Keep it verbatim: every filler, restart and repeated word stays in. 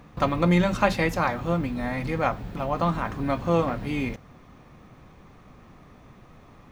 แต่มันก็มีเรื่องค่าใช้จ่ายเพิ่มอีกไงที่แบบเราก็ต้องหาทุนมาเพิ่มอ่ะพี่